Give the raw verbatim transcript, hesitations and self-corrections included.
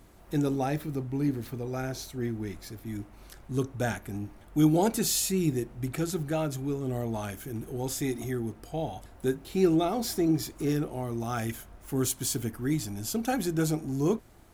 in the life of the believer for the last three weeks, if you look back. And we want to see that because of God's will in our life, and we'll see it here with Paul, that he allows things in our life for a specific reason. And sometimes it doesn't look